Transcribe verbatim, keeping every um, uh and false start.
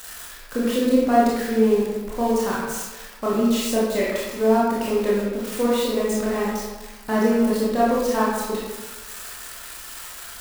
concluding by decreeing poll tax on each subject throughout the kingdom of four shillings per head, adding that a double tax would